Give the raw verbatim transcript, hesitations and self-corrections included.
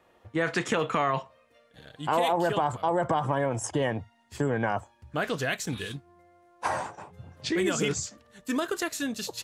You have to kill Carl. Yeah, you can't I'll, I'll rip off. Carl. I'll rip off my own skin soon enough. Michael Jackson did. Jesus. Wait, no, he, did Michael Jackson just